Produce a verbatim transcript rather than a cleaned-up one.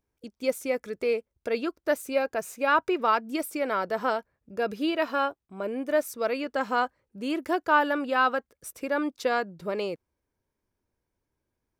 इत्यस्य कृते प्रयुक्तस्य कस्यापि वाद्यस्य नादः गभीरः मन्द्रस्वरयुतः दीर्घकालं यावत् स्थिरं च ध्वनेत्।